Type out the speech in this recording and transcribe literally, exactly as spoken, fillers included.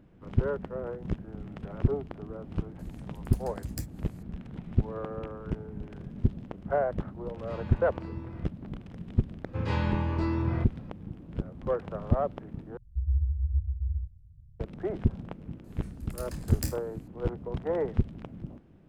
but they're trying to dilute the resolution to a point where the packs will not accept it. And of course, our object here is peace, not to say political gain.